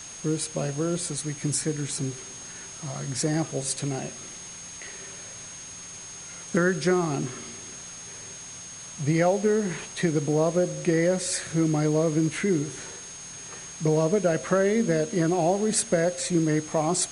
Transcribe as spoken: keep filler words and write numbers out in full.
verse by verse as we consider some uh, examples tonight. Third John. The elder to the beloved Gaius, whom I love in truth. Beloved, I pray that in all respects you may prosper